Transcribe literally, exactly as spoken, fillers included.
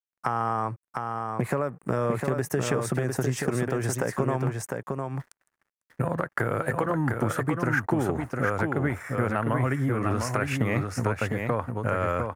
A, a Michale, Michale, chtěl byste ještě o sobě něco říct, kromě toho, že jste ekonom? Že jste ekonom? No tak no, ekonom tak, působí ekonom trošku, působí trošku, řekl bych, na mnoho lidí strašně, nebo tak jako